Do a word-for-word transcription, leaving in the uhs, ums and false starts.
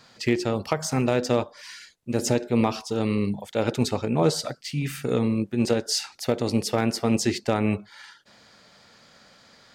Täter und Praxisanleiter in der Zeit gemacht, ähm, auf der Rettungswache in Neuss aktiv, ähm, bin seit zweitausendzweiundzwanzig dann